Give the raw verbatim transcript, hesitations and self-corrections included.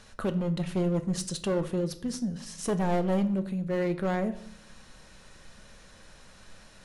couldn't interfere with Mister Storefield's business, said Aileen, looking very grave.